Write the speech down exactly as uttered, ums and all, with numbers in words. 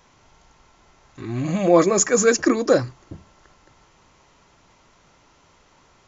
Можно сказать, круто.